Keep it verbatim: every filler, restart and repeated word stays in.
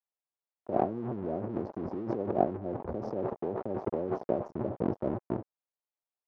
Vor einigen Jahren ist die Seelsorgeeinheit Passau-Vorpfalz-Weiz-Schwarzenbach entstanden.